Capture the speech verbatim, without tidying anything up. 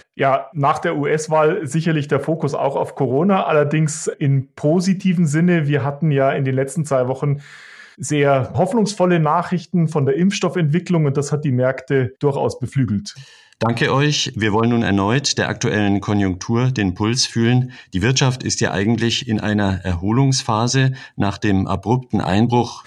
Ja, nach der U S-Wahl sicherlich der Fokus auch auf Corona, allerdings in positiven Sinne. Wir hatten ja in den letzten zwei Wochen sehr hoffnungsvolle Nachrichten von der Impfstoffentwicklung und das hat die Märkte durchaus beflügelt. Danke euch. Wir wollen nun erneut der aktuellen Konjunktur den Puls fühlen. Die Wirtschaft ist ja eigentlich in einer Erholungsphase nach dem abrupten Einbruch